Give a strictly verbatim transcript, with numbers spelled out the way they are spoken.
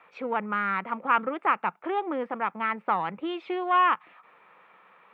ชวนมาทำความรู้จักกับเครื่องมือสำหรับงานสอนที่ชื่อว่า